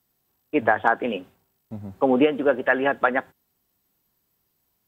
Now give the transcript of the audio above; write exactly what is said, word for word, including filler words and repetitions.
kita saat ini. Kemudian juga kita lihat banyak